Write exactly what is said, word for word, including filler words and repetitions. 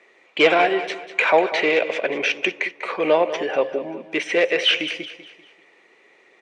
Gerald kaute auf einem Stück Knorpel herum, bis er es schließlich